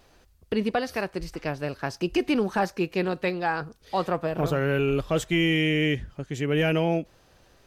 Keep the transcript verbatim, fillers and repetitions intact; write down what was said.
Principales características del husky. ¿Qué tiene un husky que no tenga otro perro? O sea, el husky, husky siberiano